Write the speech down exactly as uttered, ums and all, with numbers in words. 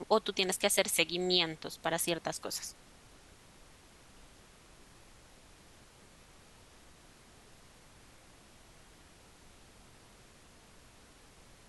o tú tienes que hacer seguimientos para ciertas cosas.